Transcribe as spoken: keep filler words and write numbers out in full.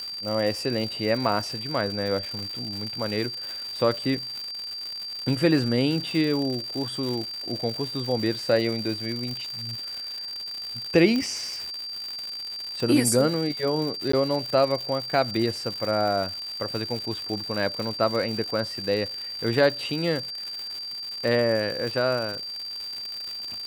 Não, é excelente e é massa demais, né? Eu acho muito, muito maneiro. Só que, infelizmente, o curso, o concurso dos bombeiros saiu em dois mil e vinte e três, se eu não me Isso. engano, e eu, eu não tava com a cabeça pra, pra fazer concurso público na época, eu não tava ainda com essa ideia. Eu já tinha, é, eu já